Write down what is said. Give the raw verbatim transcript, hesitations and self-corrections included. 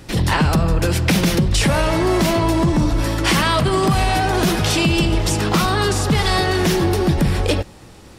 Out of control, how the world keeps on spinning. It